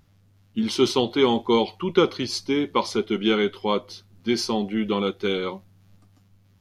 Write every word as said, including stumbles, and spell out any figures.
Il se sentait encore tout attristé par cette bière étroite, descendue dans la terre.